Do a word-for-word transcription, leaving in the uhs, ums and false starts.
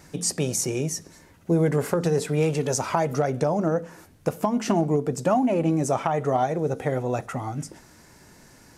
species. We would refer to this reagent as a hydride donor. The functional group it's donating is a hydride with a pair of electrons.